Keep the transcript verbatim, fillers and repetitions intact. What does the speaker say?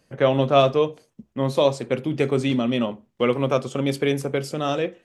Perché ho notato, non so se per tutti è così, ma almeno quello che ho notato sulla mia esperienza personale,